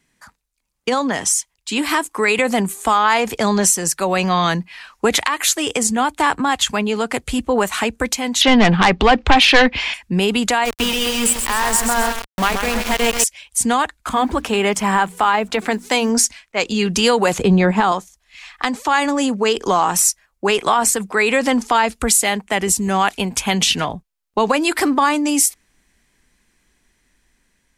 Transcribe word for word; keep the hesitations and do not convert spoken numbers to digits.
Illness. Do you have greater than five illnesses going on, which actually is not that much when you look at people with hypertension and high blood pressure, maybe diabetes, asthma, migraine headaches. It's not complicated to have five different things that you deal with in your health. And finally, weight loss. Weight loss of greater than five percent that is not intentional. Well, when you combine these